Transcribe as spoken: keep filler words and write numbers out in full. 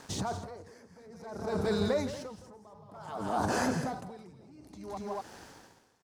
There is a revelation from above that will hit you.